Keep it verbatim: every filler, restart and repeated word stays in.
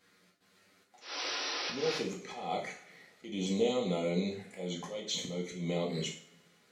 North of the park, it is now known as Great Smoky Mountains.